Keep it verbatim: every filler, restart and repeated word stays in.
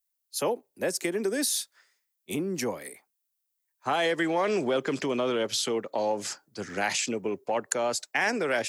So let's get into this. Enjoy. Hi, everyone. Welcome to another episode of the Rationable podcast and the Rationable